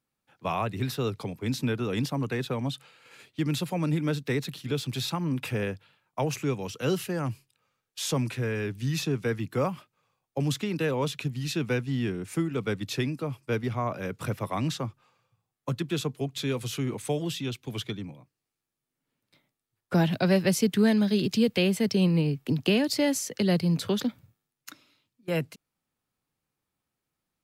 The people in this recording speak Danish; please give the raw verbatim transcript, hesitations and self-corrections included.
varer, i det hele taget kommer på internettet og indsamler data om os, jamen så får man en hel masse datakilder, som tilsammen kan afsløre vores adfærd, som kan vise, hvad vi gør, og måske endda også kan vise, hvad vi øh, føler, hvad vi tænker, hvad vi har af præferencer, og det bliver så brugt til at forsøge at forudsige os på forskellige måder. Godt, og hvad, hvad siger du, Anne-Marie? De her data, er det en, en gave til os, eller er det en trussel? Ja, det